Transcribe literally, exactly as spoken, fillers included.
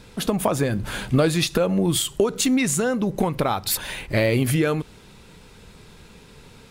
Nós estamos fazendo? Nós estamos otimizando o contrato. É, enviamos